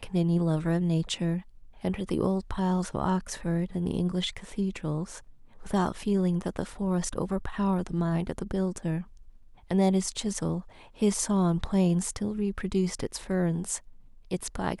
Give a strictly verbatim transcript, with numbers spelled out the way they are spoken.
Can any lover of nature enter the old piles of Oxford and the English cathedrals without feeling that the forest overpowered the mind of the builder, and that his chisel, his saw and plane still reproduced its ferns, its bygone